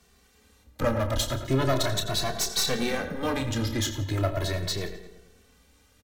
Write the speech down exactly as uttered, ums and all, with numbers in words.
Però amb la perspectiva dels anys passats seria molt injust discutir la presència.